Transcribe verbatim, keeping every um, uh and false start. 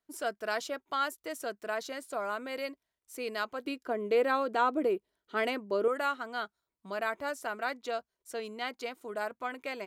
सतराशें पांच ते सतराशें सोळा मेरेन सेनापती खंडेराव दाभडे हाणें बरोडा हांगा मराठा साम्राज्य सैन्याचें फुडारपण केलें.